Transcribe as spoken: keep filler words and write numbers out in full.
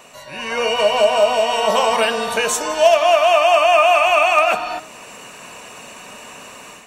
Fiorente sua